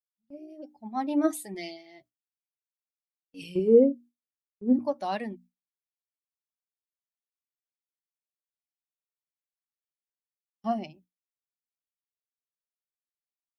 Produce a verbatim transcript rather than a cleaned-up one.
ええ、困りますね。ええ、そんなことあるんはい。